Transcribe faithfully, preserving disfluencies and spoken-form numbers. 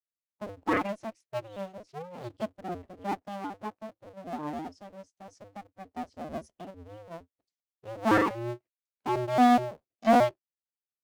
contar esa experiencia y que pronto ya tengas la oportunidad de hacer estas interpretaciones en vivo. Igual, también eh,